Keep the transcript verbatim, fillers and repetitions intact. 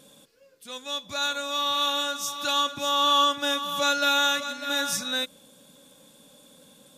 تو و پرواز تا بام فلک مثل